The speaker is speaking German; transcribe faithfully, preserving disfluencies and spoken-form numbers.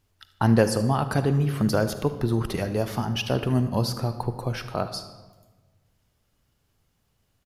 An der Sommerakademie von Salzburg besuchte er Lehrveranstaltungen Oskar Kokoschkas.